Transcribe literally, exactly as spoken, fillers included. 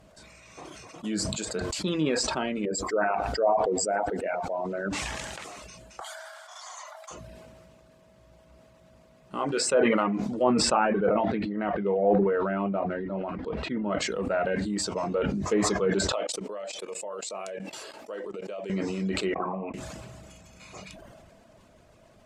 use just a teeniest, tiniest drop, drop of Zap-A-Gap on there. I'm just setting it on one side of it. I don't think you're going to have to go all the way around on there. You don't want to put too much of that adhesive on, but basically just touch the brush to the far side, right where the dubbing and the indicator meet.